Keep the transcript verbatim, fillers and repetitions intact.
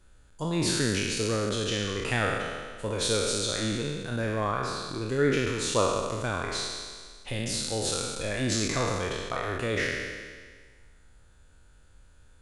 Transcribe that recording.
On these fringes the roads are generally carried, for their surfaces are even and they rise with a very gentle slope up the valleys. Hence, also, they are easily cultivated by irrigation.